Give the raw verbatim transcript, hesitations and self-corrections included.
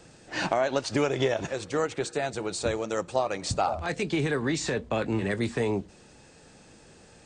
All right, let's do it again. As George Costanza would say when they're applauding, stop. I think you hit a reset button and everything